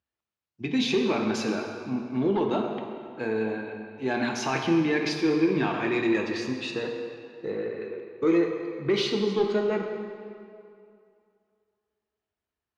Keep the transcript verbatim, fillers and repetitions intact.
Bir de şey var mesela, M Muğla'da, eee, yani, ha sakin bir yer istiyorum dedim ya, aileyle geleceksin, işte, eee, böyle beş yıldızlı oteller